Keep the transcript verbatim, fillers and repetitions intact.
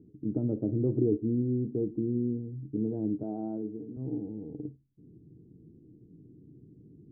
Y cuando está haciendo friecito, tío, y uno levantarse, no.